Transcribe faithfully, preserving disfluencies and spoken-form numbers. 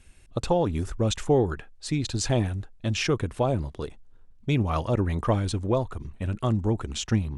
A tall youth rushed forward, seized his hand, and shook it violently, meanwhile uttering cries of welcome in an unbroken stream.